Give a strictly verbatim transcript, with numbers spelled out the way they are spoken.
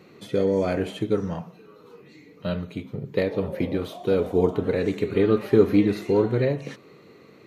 Ja, rustiger, maar dan heb ik tijd om video's te voor te bereiden. Ik heb redelijk veel video's voorbereid.